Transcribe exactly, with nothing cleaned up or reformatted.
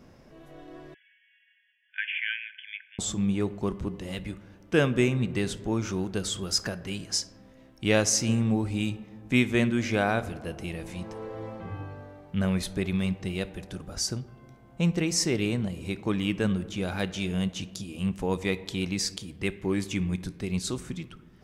Achando que me consumia o corpo débil, também me despojou das suas cadeias, e assim morri, vivendo já a verdadeira vida. Não experimentei a perturbação. Entrei serena e recolhida no dia radiante que envolve aqueles que, depois de muito terem sofrido,